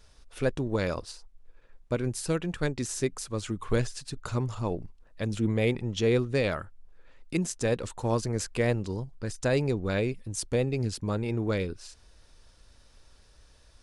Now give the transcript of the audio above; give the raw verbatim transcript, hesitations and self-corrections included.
fled to Wales, but in thirteen twenty-six was requested to come home and remain in jail there, instead of causing a scandal by staying away and spending his money in Wales.